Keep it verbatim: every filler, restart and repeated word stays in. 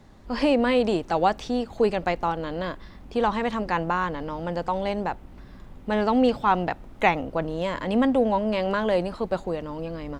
เฮ้ยไม่ดิแต่ว่าที่คุยกันไปตอนนั้นน่ะที่เราให้ไปทำการบ้านน่ะน้องมันจะต้องเล่นแบบมันจะต้องมีความแบบแกร่งกว่านี้อ่ะอันนี้มันดูง้องแงงมากเลยนี่คือไปคุยกับน้องยังไงมา